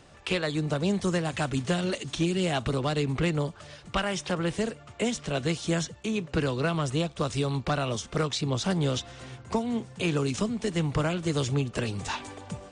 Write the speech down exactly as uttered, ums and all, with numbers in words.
que el Ayuntamiento de la capital quiere aprobar en pleno para establecer estrategias y programas de actuación para los próximos años, con el horizonte temporal de dos mil treinta.